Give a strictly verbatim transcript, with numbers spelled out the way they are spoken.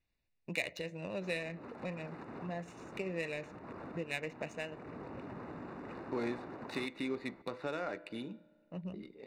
gachas, ¿no? O sea, bueno, más que de las de la vez pasada. Pues sí, digo, si pasara aquí, Ujú. y